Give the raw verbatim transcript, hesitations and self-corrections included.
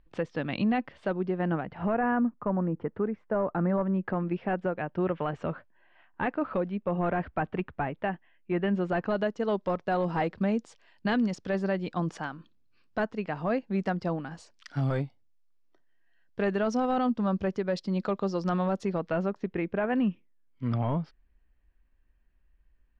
Cestujeme inak sa bude venovať horám, komunite turistov a milovníkom vychádzok a túr v lesoch. Ako chodí po horách Patrik Pajta, jeden zo zakladateľov portálu Hikemates, nám dnes prezradí on sám. Patrik, ahoj, vítam ťa u nás. Ahoj. Pred rozhovorom tu mám pre teba ešte niekoľko zoznamovacích otázok. Si pripravený? No.